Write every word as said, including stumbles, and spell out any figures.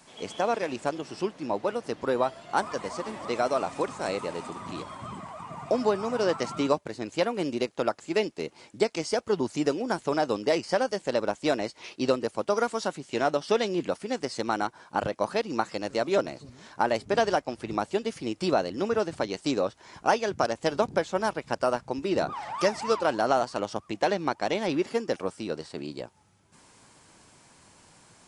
estaba realizando sus últimos vuelos de prueba antes de ser entregado a la Fuerza Aérea de Turquía. Un buen número de testigos presenciaron en directo el accidente, ya que se ha producido en una zona donde hay salas de celebraciones y donde fotógrafos aficionados suelen ir los fines de semana a recoger imágenes de aviones. A la espera de la confirmación definitiva del número de fallecidos, hay al parecer dos personas rescatadas con vida, que han sido trasladadas a los hospitales Macarena y Virgen del Rocío de Sevilla.